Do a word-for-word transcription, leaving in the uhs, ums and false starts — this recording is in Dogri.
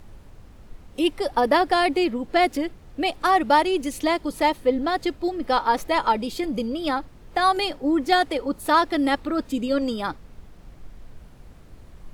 इक अदाकार दे रूपै च, में हर बारी जिसलै कुसै फिल्मा च भूमिका आस्तै आडीशन दिन्नी आं तां में ऊर्जा ते उत्साह कन्नै भरोची दी होन्नी आं।